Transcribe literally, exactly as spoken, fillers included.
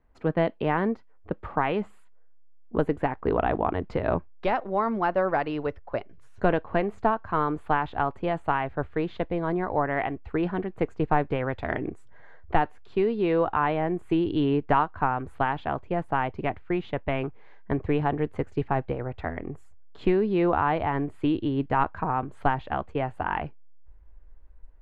with it, and the price was exactly what I wanted to. Get warm weather ready with Quince. Go to quince.com slash LTSI for free shipping on your order and three hundred sixty-five day returns. That's Q-U-I-N-C-E dot com slash L-T-S-I to get free shipping and three hundred sixty-five day returns. Q-U-I-N-C-E dot com slash L-T-S-I.